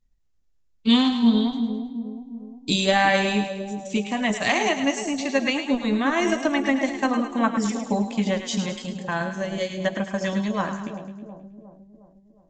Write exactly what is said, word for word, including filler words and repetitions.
Uhum. E aí fica nessa. É, nesse sentido é bem ruim, mas eu também tô intercalando com lápis de cor que já tinha aqui em casa, e aí dá pra fazer um milagre.